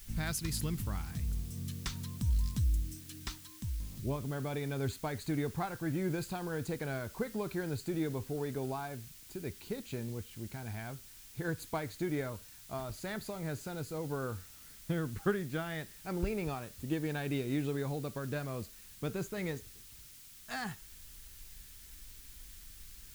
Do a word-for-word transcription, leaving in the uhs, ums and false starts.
Capacity Slim Fry. Welcome everybody, another Spike Studio product review. This time we're going to take a quick look here in the studio before we go live to the kitchen, which we kind of have here at Spike Studio. Uh, Samsung has sent us over their pretty giant, I'm leaning on it to give you an idea. Usually we hold up our demos, but this thing is, ah,